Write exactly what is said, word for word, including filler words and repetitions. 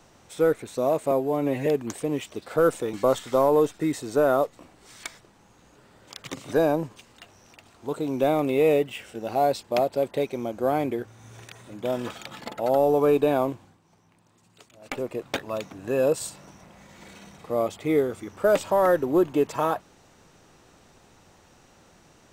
surface off, I went ahead and finished the kerfing, busted all those pieces out. Then, looking down the edge for the high spots, I've taken my grinder and done all the way down. I took it like this, across here. If you press hard, the wood gets hot.